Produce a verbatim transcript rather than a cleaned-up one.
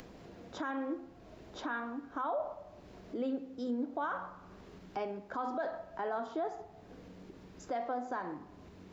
Chan Chang-how, Linn In-hua, and Cuthbert Aloysius Shepherdson.